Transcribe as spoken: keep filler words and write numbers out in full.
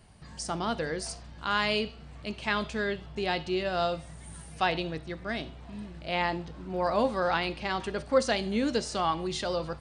some others, I encountered the idea of fighting with your brain. Mm. And moreover, I encountered, of course I knew the song We Shall Overcome.